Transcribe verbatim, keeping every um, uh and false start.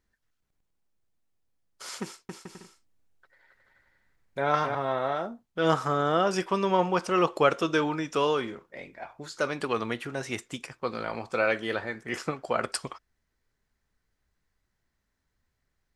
Ajá, ajá, así es cuando más muestra los cuartos de uno y todo. Y yo, venga, justamente cuando me echo una siestica es cuando le va a mostrar aquí a la gente el cuarto.